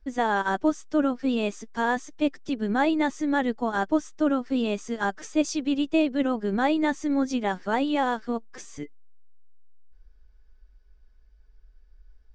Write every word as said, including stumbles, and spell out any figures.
ザ・アポストロフィエス・パースペクティブ・マイナス・マルコ・アポストロフィエス・アクセシビリティ・ブログ・マイナス・モジラ・ファイアーフォックス